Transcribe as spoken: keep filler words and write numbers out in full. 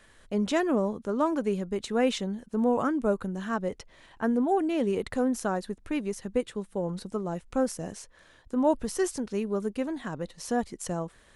In general, the longer the habituation, the more unbroken the habit, and the more nearly it coincides with previous habitual forms of the life process, the more persistently will the given habit assert itself.